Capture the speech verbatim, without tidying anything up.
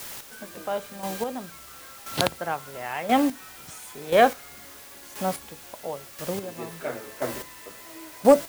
С наступающим Новым годом! Поздравляем всех с наступ... Ой, вру я вам. Вот